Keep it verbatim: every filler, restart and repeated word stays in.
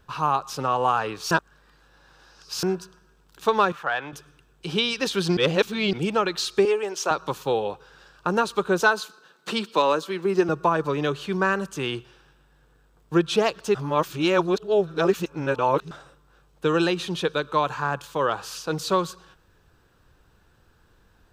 hearts and our lives. And for my friend, he this was new. He'd not experienced that before. And that's because as people, as we read in the Bible, you know, humanity rejected the relationship that God had for us. And so